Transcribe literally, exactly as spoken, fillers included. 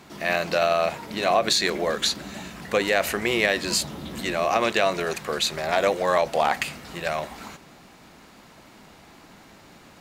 and uh, you know, obviously it works. But yeah, for me, I just, you know, I'm a down-to-earth person, man. I don't wear all black, you know.